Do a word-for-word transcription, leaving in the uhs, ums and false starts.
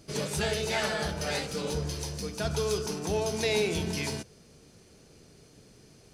Coitado do homem que